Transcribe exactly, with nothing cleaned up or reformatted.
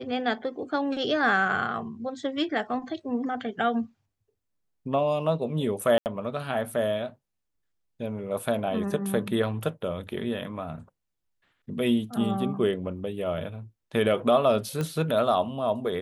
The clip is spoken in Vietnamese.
Thế nên là tôi cũng không nghĩ là Bolshevik là con thích Mao Trạch Đông. nó nó cũng nhiều phe mà nó có hai phe á, nên là phe này thích phe kia không thích được kiểu vậy mà bi chi chính quyền mình bây giờ vậy thôi. Thì đợt đó là xích xích nữa là ổng ổng bị